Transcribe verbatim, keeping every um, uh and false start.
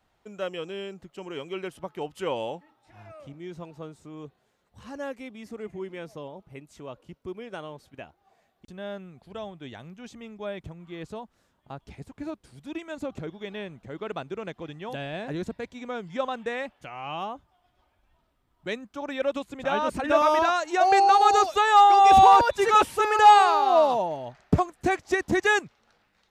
한다면은 득점으로 연결될 수밖에 없죠. 자, 김유성 선수 환하게 미소를 보이면서 벤치와 기쁨을 나눴습니다. 지난 구 라운드 양조시민과의 경기에서 아, 계속해서 두드리면서 결국에는 결과를 만들어냈거든요. 네. 아, 여기서 뺏기기만 위험한데. 자, 왼쪽으로 열어줬습니다. 달려갑니다. 이한빈 넘어졌어요. 여기서 찍었습니다. 평택 제티즌